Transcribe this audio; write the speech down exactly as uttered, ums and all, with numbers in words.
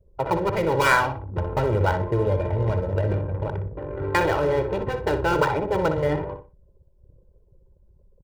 Họ không có thay đồ vào. Có nhiều bạn chưa vào bản mình cũng đã được các bạn. Trao dồi kiến thức từ cơ bản cho mình nè.